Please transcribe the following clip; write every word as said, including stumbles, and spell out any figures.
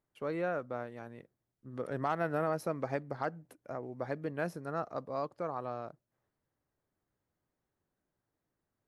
شوية ب... يعني ب... معنى ان انا مثلا بحب حد او بحب الناس ان انا ابقى اكتر على